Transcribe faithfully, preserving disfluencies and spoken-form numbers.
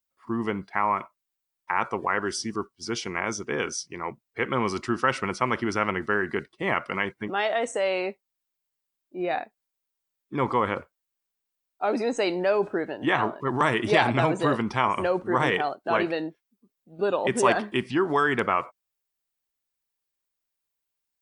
proven talent at the wide receiver position as it is. You know, Pittman was a true freshman. It sounded like he was having a very good camp. And I think... Might I say... Yeah. No, go ahead. I was going to say no proven yeah, talent. Right. Yeah, yeah no proven it. talent. No proven right. talent. Not like, even little. It's yeah. like, if you're worried about